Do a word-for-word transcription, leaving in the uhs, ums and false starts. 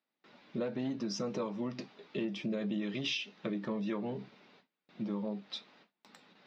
L'abbaye de Saint-Erwould est une abbaye riche avec environ de rente.